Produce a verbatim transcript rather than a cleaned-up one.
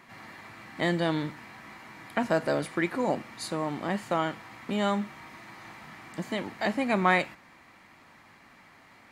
And, um, I thought that was pretty cool. So, um, I thought, you know, I think, I think I might